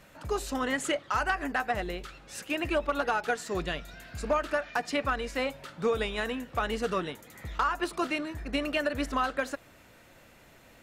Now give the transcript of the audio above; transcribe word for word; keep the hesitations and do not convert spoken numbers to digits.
को सोने से आधा घंटा पहले स्किन के ऊपर लगाकर सो जाएं। सुबह उठकर अच्छे पानी से धो लें, यानी पानी से धो लें। आप इसको दिन दिन के अंदर भी इस्तेमाल कर सकते